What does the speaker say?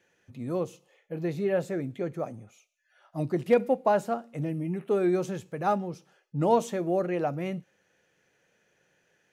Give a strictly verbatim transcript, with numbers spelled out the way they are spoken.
veintidós, es decir, hace veintiocho años. Aunque el tiempo pasa, en el minuto de Dios esperamos, no se borre la mente.